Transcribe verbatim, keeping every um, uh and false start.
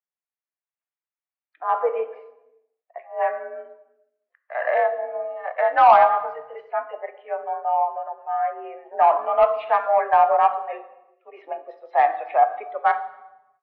Ah, vedi, ehm, eh, eh, no, è una cosa interessante perché io non ho, non ho mai, no, non ho diciamo lavorato nel turismo in questo senso, cioè affitto